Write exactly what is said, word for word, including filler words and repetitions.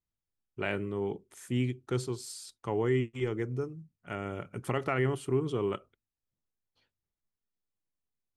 لانه في قصص قويه جدا. آه، اتفرجت على جيم اوف ثرونز ولا لا؟